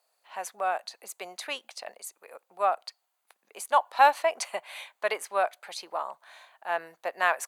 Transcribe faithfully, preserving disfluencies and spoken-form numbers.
has worked, it's been tweaked and it's worked. It's not perfect, but it's worked pretty well. Um, but now it's